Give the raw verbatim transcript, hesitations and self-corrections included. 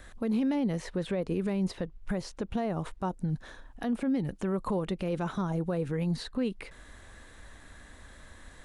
When Jimenez was ready, Rainsford pressed the play-off button, and for a minute the recorder gave a high, wavering squeak.